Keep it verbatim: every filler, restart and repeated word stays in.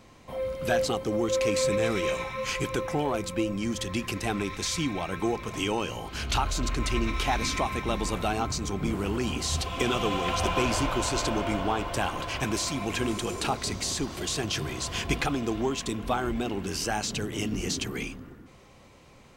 That's not the worst-case scenario. If the chlorides being used to decontaminate the seawater go up with the oil, toxins containing catastrophic levels of dioxins will be released. In other words, the bay's ecosystem will be wiped out, and the sea will turn into a toxic soup for centuries, becoming the worst environmental disaster in history.